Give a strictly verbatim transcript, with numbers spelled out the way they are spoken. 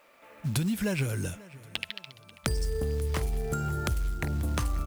Denis Flageol.